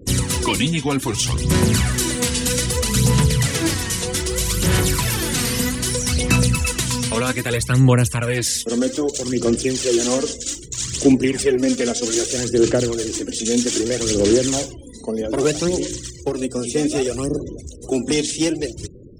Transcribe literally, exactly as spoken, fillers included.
Con Íñigo Alfonso. Hola, ¿qué tal están? Buenas tardes. Prometo, por mi conciencia y honor, cumplir fielmente las obligaciones del cargo de vicepresidente primero del Gobierno con lealtad. Prometo, por mi conciencia y honor, cumplir fielmente